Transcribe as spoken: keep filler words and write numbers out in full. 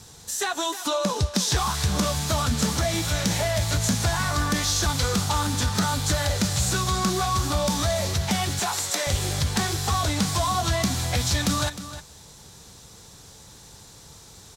Several flow, shock, will thunder, raven head, that's a varish under, underground dead, silver road, rolling, and dusty, and falling, falling, ancient land.